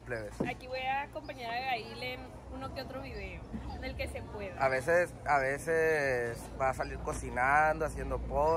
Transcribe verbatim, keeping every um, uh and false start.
Plebes. Aquí voy a acompañar a Gail en uno que otro video, en el que se pueda. A veces, a veces va a salir cocinando, haciendo post.